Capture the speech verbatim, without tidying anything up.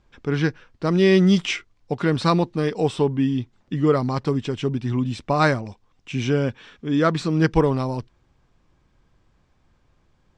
Pretože tam nie je nič okrem samotnej osoby Igora Matoviča, čo by tých ľudí spájalo. Čiže ja by som neporovnával.